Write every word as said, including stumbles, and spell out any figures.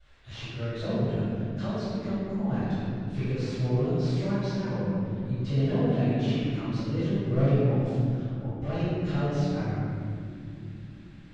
As she grows older, colours become quieter, figures smaller and stripes narrower, until in old age she becomes a little grey moth or plain coloured sparrow.